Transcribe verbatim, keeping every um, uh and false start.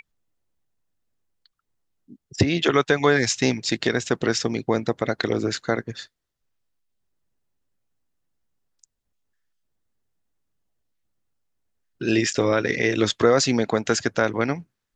Sí, yo lo tengo en Steam. Si quieres te presto mi cuenta para que los descargues. Listo, dale. Eh, los pruebas y me cuentas qué tal. Bueno.